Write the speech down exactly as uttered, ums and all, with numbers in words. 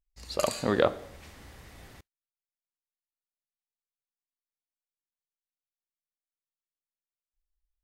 So here we go.